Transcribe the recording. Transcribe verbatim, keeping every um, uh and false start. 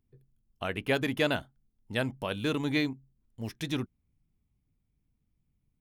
അടിക്കാതിരിക്കാനാ ഞാൻ പല്ലിറുമ്മുകയും മുഷ്ടിചുരുട്ടുകയും